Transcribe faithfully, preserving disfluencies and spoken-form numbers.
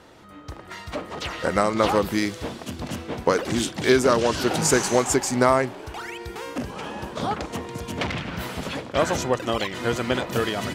And not enough M P. But he is at one fifty-six, one sixty-nine. That's also worth noting. There's a minute thirty on the